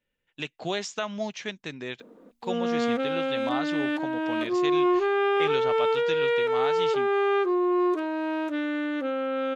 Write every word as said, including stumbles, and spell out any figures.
Le cuesta mucho entender cómo se sienten los demás o cómo ponerse el- en los zapatos de los demás y sim-